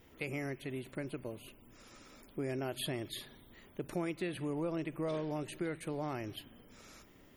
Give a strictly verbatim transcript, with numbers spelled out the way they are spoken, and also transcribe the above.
adherent to these principles. We are not saints. The point is we're willing to grow along spiritual lines.